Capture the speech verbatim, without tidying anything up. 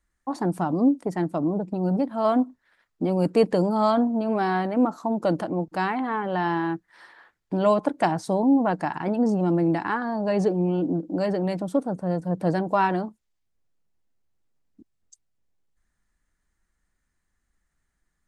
có sản phẩm thì sản phẩm được nhiều người biết hơn, nhiều người tin tưởng hơn. Nhưng mà nếu mà không cẩn thận một cái ha là lôi tất cả xuống, và cả những gì mà mình đã gây dựng gây dựng lên trong suốt thời, thời, thời, thời gian qua nữa.